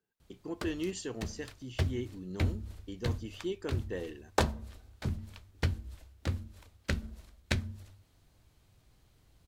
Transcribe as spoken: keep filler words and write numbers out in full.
Les contenus seront certifiés ou non, identifiés comme tels.